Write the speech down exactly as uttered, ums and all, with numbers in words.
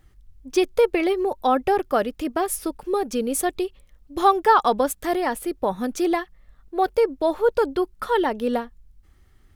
ଯେତେବେଳେ ମୁଁ ଅର୍ଡର କରିଥିବା ସୂକ୍ଷ୍ମ ଜିନିଷଟି ଭଙ୍ଗା ଅବସ୍ଥାରେ ଆସି ପହଞ୍ଚିଲା, ମୋତେ ବହୁତ ଦୁଃଖ ଲାଗିଲା।